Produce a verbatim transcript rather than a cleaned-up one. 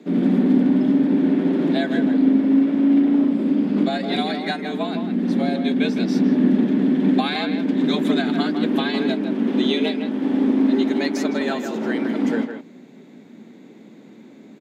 Everywhere. But you know what? You gotta move on. That's the way I do business. Buy them, you go for that hunt, you find the, the unit, and you can make somebody else's dream come true.